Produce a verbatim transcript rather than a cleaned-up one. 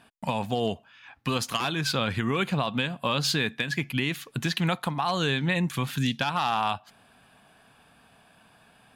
og hvor både Astralis og Heroic har været med, og også danske Glaive, og det skal vi nok komme meget mere ind på, fordi der har